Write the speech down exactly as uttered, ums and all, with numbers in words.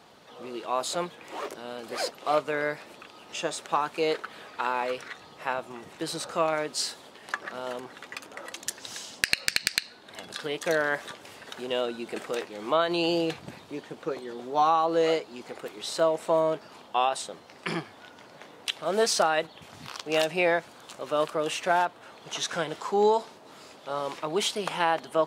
really awesome. Uh, this other chest pocket, I have business cards. Um, I have a clicker. You know, you can put your money, you can put your wallet, you can put your cell phone. Awesome. On this side, we have here a Velcro strap, which is kind of cool. Um, I wish they had the Velcro